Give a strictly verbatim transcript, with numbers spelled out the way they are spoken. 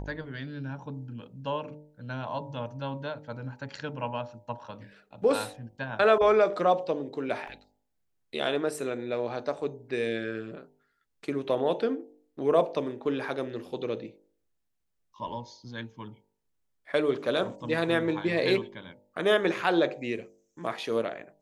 محتاجة بما إن أنا هاخد مقدار إن أنا أقدر ده وده، فده محتاج خبرة بقى في الطبخة دي أبقى بص فهمتها. انا بقول لك رابطه من كل حاجه. يعني مثلا لو هتاخد آه، كيلو طماطم ورابطه من كل حاجه من الخضره دي. خلاص زي الفل. حلو الكلام. رابطة دي من كل هنعمل بيها حاجة، حلو ايه؟ الكلام. هنعمل حله كبيره محشي ورق عنب.